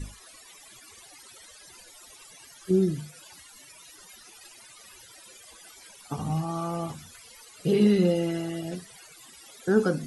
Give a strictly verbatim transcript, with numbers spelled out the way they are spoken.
うん。ああ、へえ。なんか